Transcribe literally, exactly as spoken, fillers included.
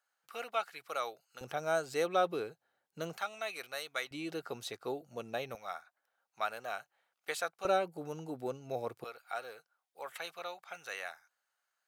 फोर बाख्रिफोराव नोंथाङा जेब्लाबो नोंथां नागिरनाय बायदि रोखोमसेखौ मोन्नाय नङा, मानोना बेसादफोरा गुबुन-गुबुन महरफोर आरो अरथाइफोराव फानजाया।